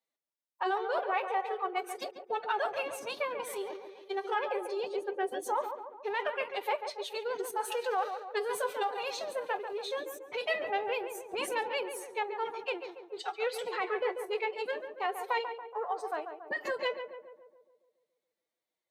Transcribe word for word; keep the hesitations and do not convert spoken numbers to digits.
Along with right lateral complexity, what other things we can be seeing in a chronic S D H is the presence of hematocrit effect, which we will discuss later on, presence of locations and fabrications, thickened membranes. These membranes can become thickened, which appears to be hyperdense. They can even calcify or ossify. The two can